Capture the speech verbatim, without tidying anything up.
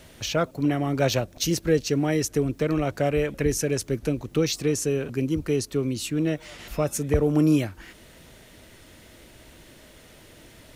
Așa cum ne-am angajat. cincisprezece mai este un termen la care trebuie să respectăm cu toți și trebuie să gândim că este o misiune față de România.